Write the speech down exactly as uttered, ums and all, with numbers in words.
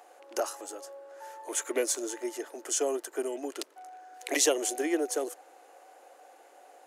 dag was dat. Om zulke mensen eens een keertje om persoonlijk te kunnen ontmoeten. En die zaten met z'n drieën in hetzelfde.